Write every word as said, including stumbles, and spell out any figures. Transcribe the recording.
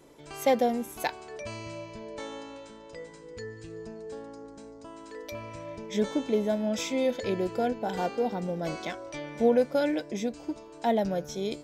Ça donne ça. Je coupe les emmanchures et le col par rapport à mon mannequin. Pour le col, je coupe à la moitié